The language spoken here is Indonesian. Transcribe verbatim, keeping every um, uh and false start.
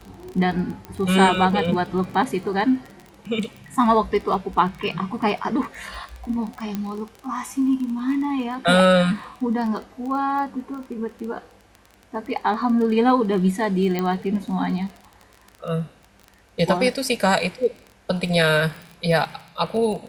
dan susah hmm. banget buat lepas itu kan. Sama waktu itu aku pakai, aku kayak aduh, aku mau kayak mau lepas ini gimana ya, kayak uh. udah nggak kuat itu tiba-tiba. Tapi alhamdulillah udah bisa dilewatin semuanya. Uh. Ya Wah. Tapi itu sih Kak, itu pentingnya ya aku